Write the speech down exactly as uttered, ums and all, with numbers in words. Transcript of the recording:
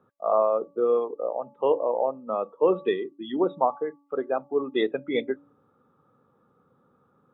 uh, the uh, on th- uh, on uh, Thursday, the U S market, for example, the S and P ended